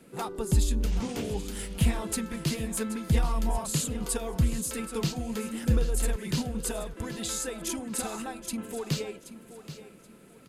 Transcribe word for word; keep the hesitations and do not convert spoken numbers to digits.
Opposition to rule, counting begins, and Myanmar soon to reinstate the ruling military junta. British say junta, nineteen forty-eight.